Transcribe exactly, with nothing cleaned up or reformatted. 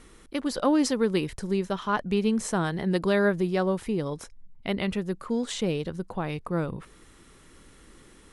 It was always a relief to leave the hot beating sun and the glare of the yellow fields and enter the cool shade of the quiet grove.